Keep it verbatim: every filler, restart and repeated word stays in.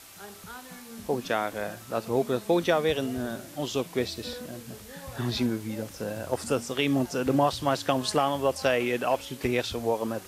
Volgend jaar, uh, laten we hopen dat volgend jaar weer een uh, onze quiz is. En, uh, dan zien we wie dat, uh, of dat er iemand uh, de Masterminds kan verslaan, omdat zij uh, de absolute heerser worden met